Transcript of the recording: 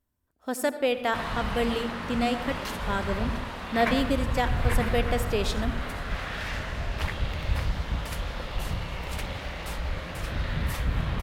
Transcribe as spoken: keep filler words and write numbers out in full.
ഹൊസപേട്ട ഹബ്ബള്ളി തിനൈഘട്ട് ഭാഗവും നവീകരിച്ച ഹൊസപേട്ട സ്റ്റേഷനും